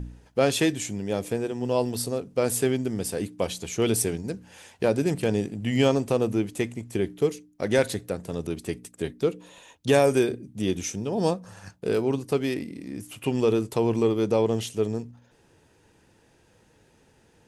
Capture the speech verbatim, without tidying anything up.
Ben şey düşündüm, yani Fener'in bunu almasına ben sevindim mesela ilk başta. Şöyle sevindim. Ya dedim ki hani dünyanın tanıdığı bir teknik direktör, ha, gerçekten tanıdığı bir teknik direktör geldi diye düşündüm ama e, burada tabii tutumları, tavırları ve davranışlarının